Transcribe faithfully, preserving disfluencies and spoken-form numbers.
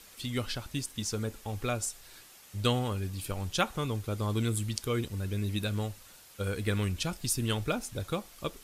figures chartistes qui se mettent en place dans les différentes charts. Hein. Donc là, dans la dominance du Bitcoin, on a bien évidemment euh, également une charte qui s'est mise en place, d'accord. Hop,